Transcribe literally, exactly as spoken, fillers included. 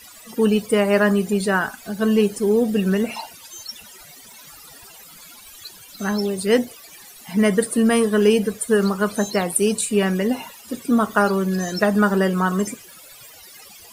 الكولي تاعي راني ديجا غليته بالملح، راه واجد. هنا درت الماء يغلي، درت مغرفه تاع زيت، شويه ملح، درت المقارون بعد ما غلى الماء مثل